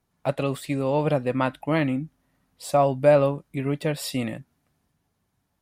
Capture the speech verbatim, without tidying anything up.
Ha traducido obras de Matt Groening, Saul Bellow y Richard Sennett.